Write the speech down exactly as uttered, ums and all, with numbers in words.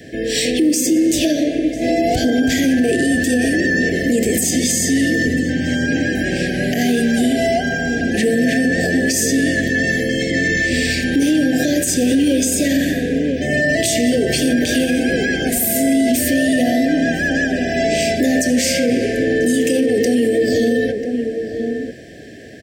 用心跳澎湃每一点你的气息，爱你融入呼吸，没有花前月下，只有片片肆意飞扬，那就是你给我的永恒。